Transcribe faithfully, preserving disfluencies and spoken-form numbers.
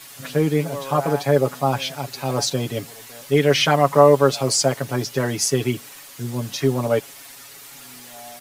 including a top-of-the-table clash at Tallaght Stadium. Leaders Shamrock Rovers host second-place Derry City, who won two one away